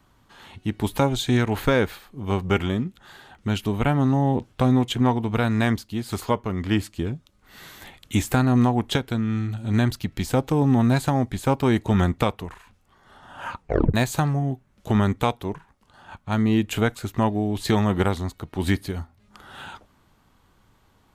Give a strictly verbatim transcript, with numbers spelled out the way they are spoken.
и поставяше Ерофеев в Берлин. Междувременно той научи много добре немски, със слаб английския и стана много четен немски писател, но не само писател и коментатор. Не само коментатор, ами човек с много силна гражданска позиция.